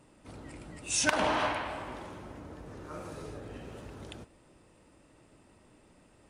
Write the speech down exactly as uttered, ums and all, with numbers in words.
是。